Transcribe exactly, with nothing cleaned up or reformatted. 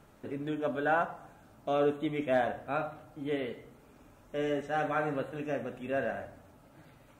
हिंदू का भला और उसकी भी खैर। हाँ, ये साहबान वसल का वतीरा रहा है।